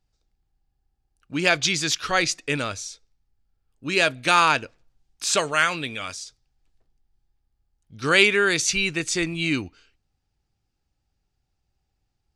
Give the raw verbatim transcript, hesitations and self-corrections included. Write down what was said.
We have Jesus Christ in us. We have God surrounding us. Greater is he that's in you.